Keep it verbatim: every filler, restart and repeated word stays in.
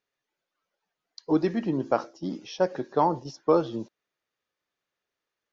Au début d'une partie, chaque camp dispose d'une